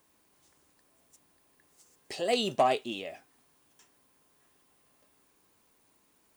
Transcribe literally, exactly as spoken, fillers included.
Play by ear.